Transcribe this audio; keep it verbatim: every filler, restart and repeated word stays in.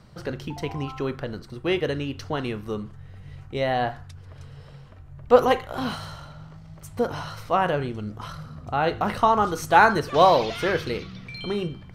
just going to keep taking these joy pendants, because we're going to need twenty of them. Yeah. But, like, uh, the, uh, I don't even... I, I can't understand this world, seriously. I mean,